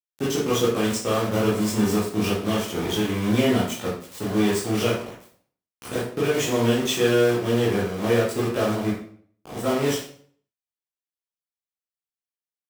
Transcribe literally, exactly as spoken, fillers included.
Dotyczy, proszę Państwa, darowizny ze współrzędnością, jeżeli mnie na przykład potrzebuje współrzędność. W którymś momencie, no nie wiem, moja córka mówi, zamierz